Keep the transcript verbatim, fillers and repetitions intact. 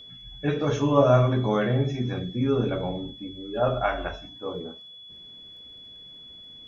Esto ayuda a darle coherencia y sentido de la continuidad a las historias.